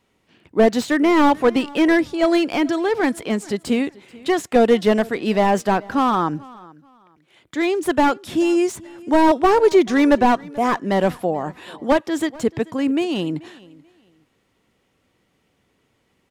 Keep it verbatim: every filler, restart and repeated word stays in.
Register now for the Inner Healing and Deliverance Institute. Just go to jennifer evaz dot com. Dreams about keys? Well, why would you dream about that metaphor? What does it typically mean?